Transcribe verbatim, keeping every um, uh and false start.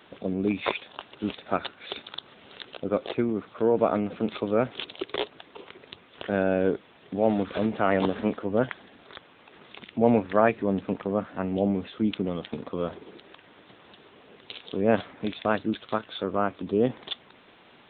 Unleashed booster packs. I've got two with Crobat on the front cover, uh, one with Entei on the front cover, one with Raikou on the front cover, and one with Suicune on the front cover. So yeah, these five booster packs arrived today.